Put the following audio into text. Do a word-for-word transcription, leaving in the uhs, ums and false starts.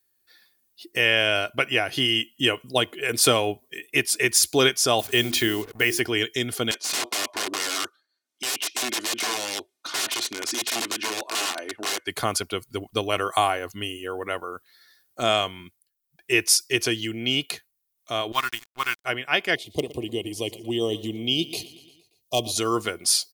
Uh, but yeah, he, you know, like, and so it's it's split itself into basically an infinite soap opera where each individual consciousness, each individual I, right, the concept of the, the letter I of me or whatever, um, it's it's a unique. Uh, what did he? What did I mean? Ike actually put it pretty good. He's like, we are a unique observance